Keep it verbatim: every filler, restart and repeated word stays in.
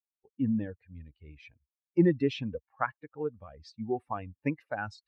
in their communication. In addition to practical advice, you will find Think Fast